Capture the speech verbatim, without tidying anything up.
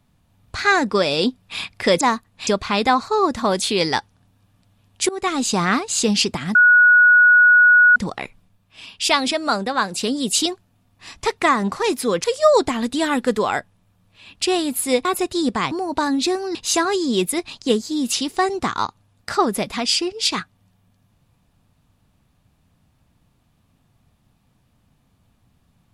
怕鬼，可这就排到后头去了。猪大侠先是打盹儿，上身猛地往前一倾，他赶快左侧又打了第二个盹儿。这一次他在地板木棒扔，小椅子也一齐翻倒，扣在他身上。